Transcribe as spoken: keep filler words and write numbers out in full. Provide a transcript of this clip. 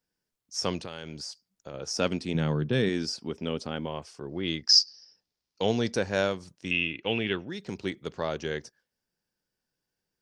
sometimes uh, seventeen hour days with no time off for weeks, only to have the only to recomplete the project